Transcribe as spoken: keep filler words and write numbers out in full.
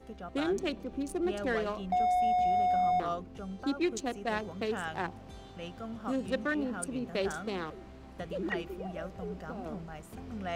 Then take the piece of material, keep your chip bag face up. The zipper needs to be face down.